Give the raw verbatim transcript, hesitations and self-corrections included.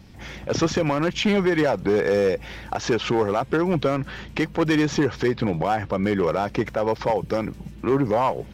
Essa semana tinha vereador, é, assessor lá perguntando o que, que poderia ser feito no bairro para melhorar, o que estava faltando. Lourival,